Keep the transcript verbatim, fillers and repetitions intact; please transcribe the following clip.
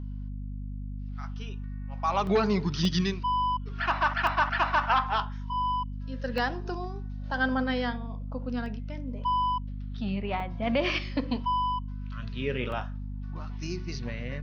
Kaki, kepala gue nih gue gini-giniin. Ya tergantung tangan mana yang kukunya lagi pendek. Kiri aja deh. Tangan kiri lah. Gue aktivis men.